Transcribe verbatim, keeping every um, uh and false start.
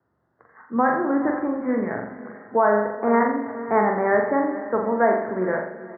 Martin Luther King Junior was an, an American civil rights leader.